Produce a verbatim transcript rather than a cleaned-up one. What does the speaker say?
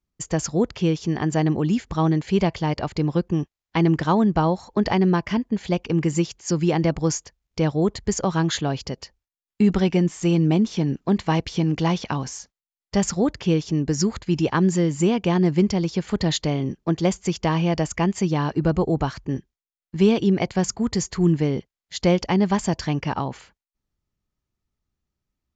ist das Rotkehlchen an seinem olivbraunen Federkleid auf dem Rücken, einem grauen Bauch und einem markanten Fleck im Gesicht sowie an der Brust, der rot bis orange leuchtet. Übrigens sehen Männchen und Weibchen gleich aus. Das Rotkehlchen besucht wie die Amsel sehr gerne winterliche Futterstellen und lässt sich daher das ganze Jahr über beobachten. Wer ihm etwas Gutes tun will, stellt eine Wassertränke auf.